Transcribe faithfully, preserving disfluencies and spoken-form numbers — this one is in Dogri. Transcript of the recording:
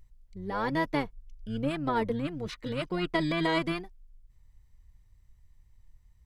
लानत ऐ! इ'नें माडलें मुश्कलें कोई टल्ले लाए दे न।